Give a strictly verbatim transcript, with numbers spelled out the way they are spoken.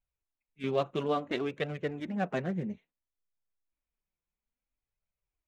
Di waktu luang kayak weekend-weekend gini ngapain aja nih?